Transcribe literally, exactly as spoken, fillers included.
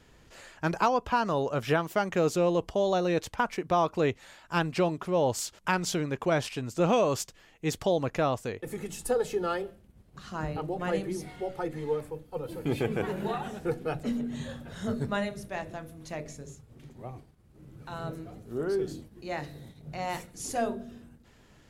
And our panel of Gianfranco Zola, Paul Elliott, Patrick Barclay and John Cross answering the questions. The host is Paul McCarthy. If you could just tell us your name. Hi. And what, my paper, name's... you, what paper you work for? Oh, no, sorry. What? My name's Beth. I'm from Texas. Wow. Um, really? Yeah. Uh, so...